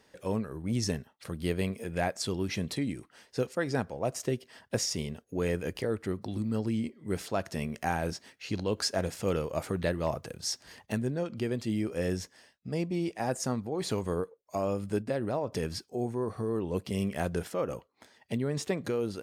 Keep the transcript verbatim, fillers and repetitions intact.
own reason for giving that solution to you. So for example, let's take a scene with a character gloomily reflecting as she looks at a photo of her dead relatives. And the note given to you is, maybe add some voiceover of the dead relatives over her looking at the photo. And your instinct goes,